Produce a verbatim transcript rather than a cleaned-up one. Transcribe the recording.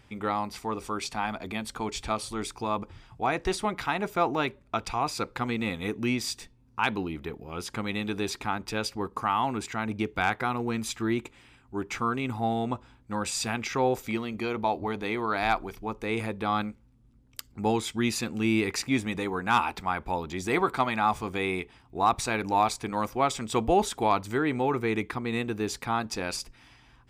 grounds for the first time against Coach Tussler's club. Wyatt, this one kind of felt like a toss-up coming in. At least I believed it was coming into this contest, where Crown was trying to get back on a win streak, returning home. North Central feeling good about where they were at with what they had done most recently. Excuse me, they were not. My apologies. They were coming off of a lopsided loss to Northwestern. So both squads very motivated coming into this contest.